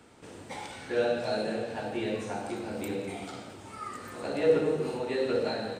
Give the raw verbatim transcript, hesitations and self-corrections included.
dalam keadaan hati yang sakit, hati yang ini. Maka dia kemudian bertanya,